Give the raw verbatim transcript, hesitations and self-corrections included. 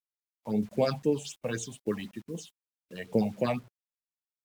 con cuántos presos políticos, eh, con cuántos